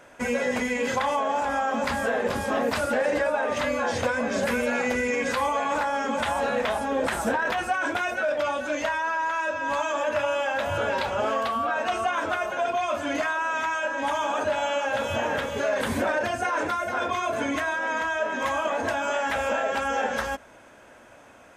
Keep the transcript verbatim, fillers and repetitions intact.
میخواهم سریع برخیشتن میخواهم من زحمت به بازویت مادر من زحمت به بازویت مادر من زحمت به بازویت